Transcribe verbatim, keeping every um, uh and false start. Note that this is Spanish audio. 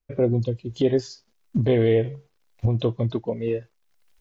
Pregunta qué quieres beber junto con tu comida.